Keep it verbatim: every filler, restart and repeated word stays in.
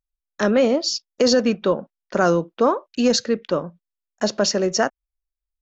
A més, és editor, traductor i escriptor, especialitzat